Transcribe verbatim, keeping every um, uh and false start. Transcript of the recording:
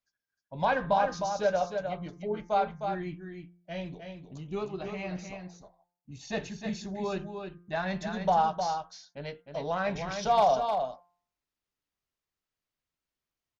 A miter box is set up to give you a forty-five degree angle, and you do it with a handsaw. You set your piece of wood down into the box, and it aligns your saw